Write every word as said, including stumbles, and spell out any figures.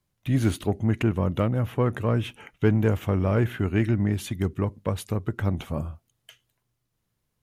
Dieses Druckmittel war dann erfolgreich, wenn der Verleih für regelmäßige Blockbuster bekannt war.